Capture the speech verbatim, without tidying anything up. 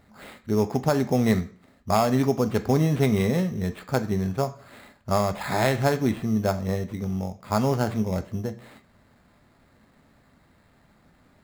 그리고 구팔육공님 사십칠 번째 본인 생일 예, 축하드리면서 어, 잘 살고 있습니다. 예, 지금 뭐 간호사신 것 같은데